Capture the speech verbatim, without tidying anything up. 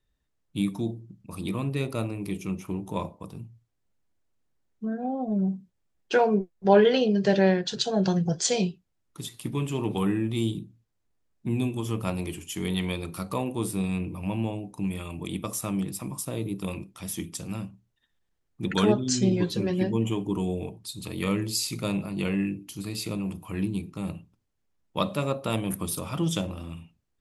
미국 막 이런 데 가는 게 좀 좋을 것 같거든. 음, 좀 멀리 있는 데를 추천한다는 거지? 그치, 기본적으로 멀리 있는 곳을 가는 게 좋지. 왜냐면은 가까운 곳은 맘만 먹으면 뭐 이 박 삼 일, 삼 박 사 일이든 갈 수 있잖아. 근데 멀리 있는 그렇지, 곳은 요즘에는. 기본적으로 진짜 열 시간, 한 열두, 세 시간 정도 걸리니까 왔다 갔다 하면 벌써 하루잖아.